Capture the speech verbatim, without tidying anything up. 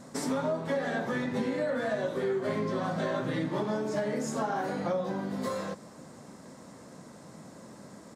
Smoke every beer, every raindrop, every woman tastes like home.